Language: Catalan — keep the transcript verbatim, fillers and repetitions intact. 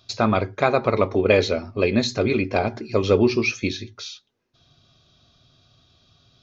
Està marcada per la pobresa, la inestabilitat i els abusos físics.